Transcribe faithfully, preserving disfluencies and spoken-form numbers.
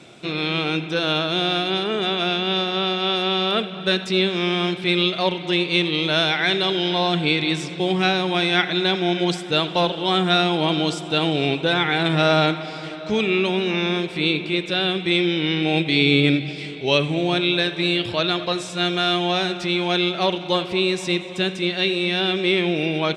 دابة في الأرض إلا على الله رزقها ويعلم مستقرها ومستودعها كل في كتاب مبين وهو الذي خلق السماوات والأرض في ستة أيام